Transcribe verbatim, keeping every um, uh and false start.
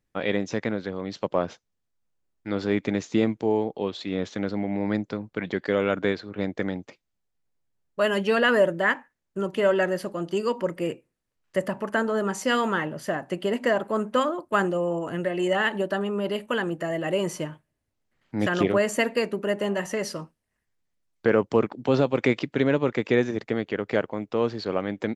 herencia que nos dejó mis papás. No sé si tienes tiempo o si este no es un buen momento, pero yo quiero hablar de eso urgentemente. Bueno, yo la verdad no quiero hablar de eso contigo porque te estás portando demasiado mal. O sea, te quieres quedar con todo cuando en realidad yo también merezco la mitad de la herencia. O Me sea, no quiero, puede ser que tú pretendas eso. pero por, o sea, porque, primero, ¿por qué quieres decir que me quiero quedar con todos y solamente